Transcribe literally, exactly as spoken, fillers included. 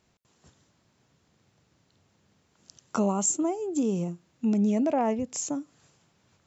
классная идея мне нравится